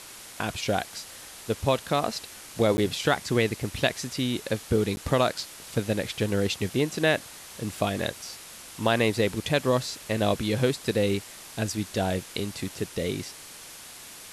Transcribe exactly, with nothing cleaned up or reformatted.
Abstracts, the podcast where we abstract away the complexity of building products for the next generation of the internet and finance. My name's Abel Tedros, and I'll be your host today as we dive into today's